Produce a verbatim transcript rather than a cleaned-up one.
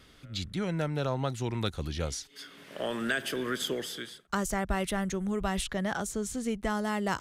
ciddi önlemler almak zorunda kalacağız. Azerbaycan Cumhurbaşkanı asılsız iddialarla